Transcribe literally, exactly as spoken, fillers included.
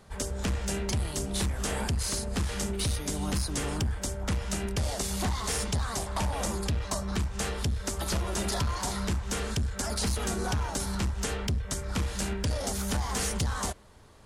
Dangerous. You sure you want some more? Live fast, die old. I don't wanna die, I just wanna love. Live fast, die.